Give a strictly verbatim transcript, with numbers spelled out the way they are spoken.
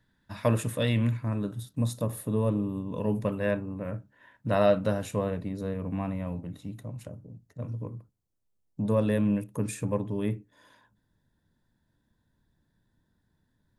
هحاول اشوف اي منحة لدراسة ماستر في دول اوروبا اللي هي ال- اللي على قدها شوية دي، زي رومانيا وبلجيكا ومش عارف ايه الكلام ده كله. الدول اللي هي ما تكونش برضو ايه.